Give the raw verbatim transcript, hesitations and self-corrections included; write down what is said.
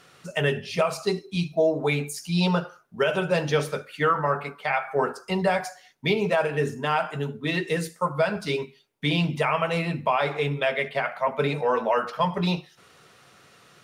an adjusted equal weight scheme rather than just the pure market cap for its index, meaning that it is not and it is preventing being dominated by a mega cap company or a large company.